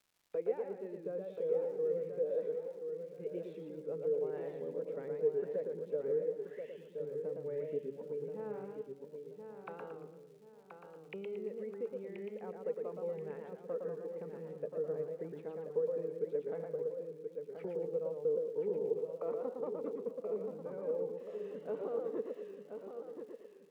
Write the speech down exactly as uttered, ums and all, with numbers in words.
But yeah, it, it does show sort of the, the issues underlying where we're trying to protect each other in some way, given what we have. Um, in recent years, apps like Bumble and Match have partnered with companies that provide free travel courses, which are kind of like cool, but also cruel. Oh no.